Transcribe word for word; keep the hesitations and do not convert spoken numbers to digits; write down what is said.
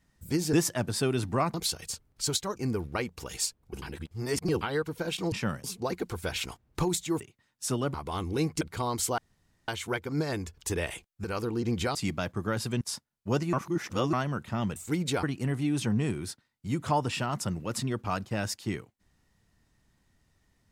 Visit this episode is brought up sites. So start in the right place with hire professional insurance like a professional. Post your celeb on linkedin dot com slash recommend today. That other leading job to you by Progressive. Whether you're crime or comedy, free job, interviews or news, you call the shots on what's in your podcast queue.